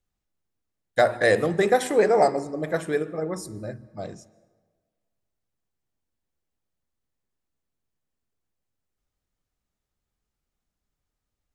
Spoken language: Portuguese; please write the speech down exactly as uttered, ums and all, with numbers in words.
Ca- É, não tem cachoeira lá, mas o nome é Cachoeira do Paraguaçu, né? Mas